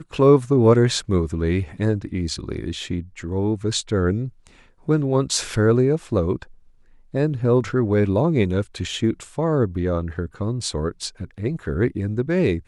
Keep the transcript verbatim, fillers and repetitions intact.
clove the water smoothly and easily as she drove astern, when once fairly afloat, and held her way long enough to shoot far beyond her consorts at anchor in the bay.